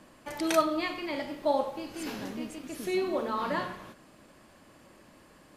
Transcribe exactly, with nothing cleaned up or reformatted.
Trường nha, cái này là cái cột, cái, cái, cái, cái, cái, cái feel của nó đó.